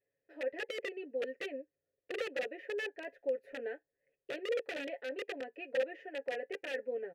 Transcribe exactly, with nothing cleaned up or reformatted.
হঠাৎই তিনি বলতেন, তুমি গবেষণার কাজ করছো না, এমনি করলে আমি তোমাকে গবেষণা করাতে পারবো না।